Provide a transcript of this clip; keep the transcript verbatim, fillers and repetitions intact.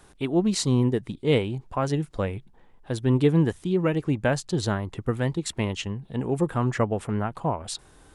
it will be seen that the A positive plate has been given the theoretically best design to prevent expansion and overcome trouble from that cause.